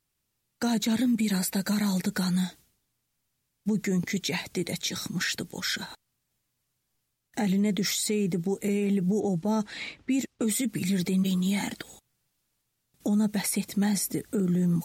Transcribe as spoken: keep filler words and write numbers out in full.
Qacarın biraz da qaraldı qanı, bugünkü cəhdi də çıxmışdı boşa. Əlinə düşsəydi bu el, bu oba, bir özü bilirdi neyniyərdi o. Ona bəs etməzdi ölüm,